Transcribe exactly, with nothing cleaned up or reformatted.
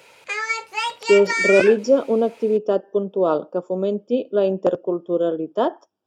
Que es realitze una activitat puntual que fomenti la interculturalitat?